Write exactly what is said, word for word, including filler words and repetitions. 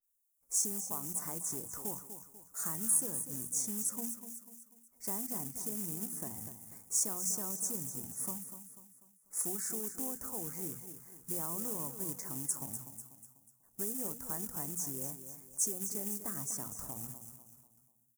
青黄才解脱，寒色与青葱。冉冉天明粉，萧萧渐影风。扶疏多透日，寥落未成丛。唯有团团结，坚贞大小同。